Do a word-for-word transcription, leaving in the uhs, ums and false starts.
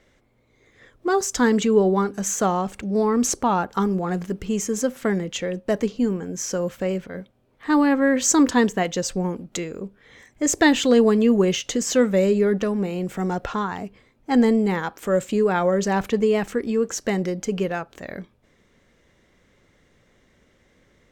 Most times you will want a soft, warm spot on one of the pieces of furniture that the humans so favor. However, sometimes that just won't do, especially when you wish to survey your domain from up high and then nap for a few hours after the effort you expended to get up there.